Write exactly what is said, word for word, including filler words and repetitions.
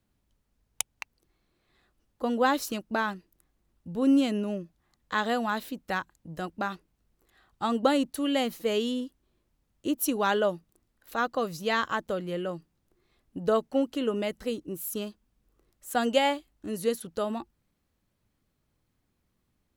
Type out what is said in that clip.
Kongo afin kpa bunienu aré wafita dankpa angbon itule feyi itiwalo fakovia atolielo dokun kilometri nsien sange nzue sutomo.